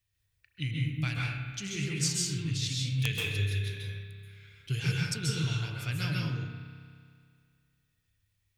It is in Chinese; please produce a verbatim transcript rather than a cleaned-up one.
语班，就有点刺你的心。对对对对对对，对啊，这个好烦恼。